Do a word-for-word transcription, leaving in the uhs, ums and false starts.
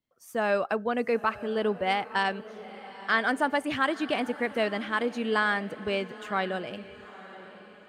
So I wanna go back a little bit, um, and understand firstly, how did you get into crypto? Then how did you land with Trilolly?